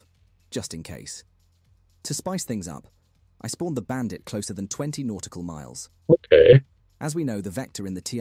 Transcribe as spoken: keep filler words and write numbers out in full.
just in case. To spice things up, I spawned the Bandit closer than twenty nautical miles. Okay. As we know, the Vector in the T